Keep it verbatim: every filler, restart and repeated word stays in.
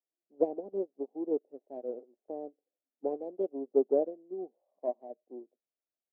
زمان ظهور پسر انسان مانند روزگار نوح خواهد بود.